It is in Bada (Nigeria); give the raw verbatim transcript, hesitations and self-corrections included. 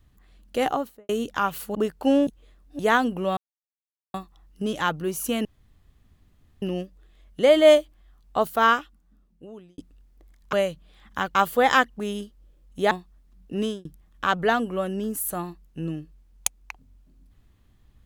Kɛ ɔfɛyi afɔbekɔ̄ yanglɔ̄ ni ablesɛn nu lele ɔfa wuli wɛ afɔɛ akpi ya ni ablanglɔ̄ ni sɔ̄ nu.